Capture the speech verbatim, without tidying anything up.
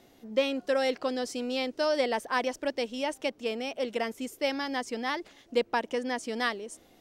dentro del conocimiento de las áreas protegidas que tiene el gran sistema nacional de parques nacionales.